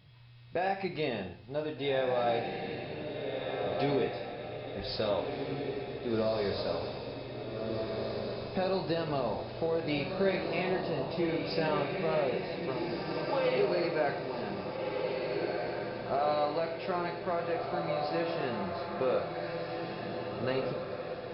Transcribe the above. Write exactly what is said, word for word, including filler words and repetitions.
Back again, another D I Y. Do it yourself. Do it all yourself. Pedal demo for the Craig Anderton Tube Sound Fuzz from way, way back when. Uh, Electronic Projects for Musicians book. nineteen